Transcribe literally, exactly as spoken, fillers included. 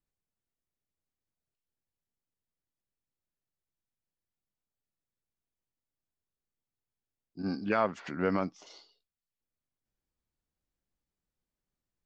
Hm, Ja, wenn man